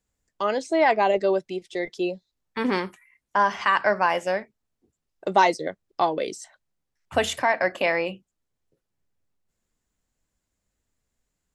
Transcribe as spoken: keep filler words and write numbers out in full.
Honestly, I gotta go with beef jerky. Mm-hmm. Uh, hat or visor? A visor, always. Push cart or carry?